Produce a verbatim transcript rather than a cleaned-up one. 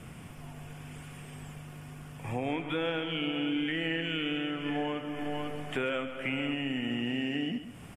هدى للمتقين